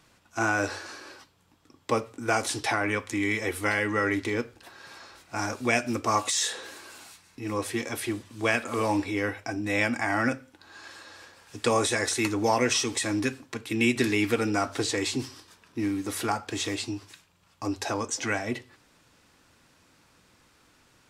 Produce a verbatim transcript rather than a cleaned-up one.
uh, but that's entirely up to you. I very rarely do it. Uh, wet in the box, you know, if you if you wet along here and then iron it, it does actually, the water soaks into it, but you need to leave it in that position, you know, the flat position, until it's dried.